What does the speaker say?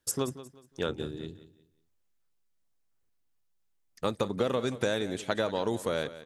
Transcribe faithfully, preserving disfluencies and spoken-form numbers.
اصلا يعني. انت بتجرب انت يعني، مش حاجه معروفه يعني.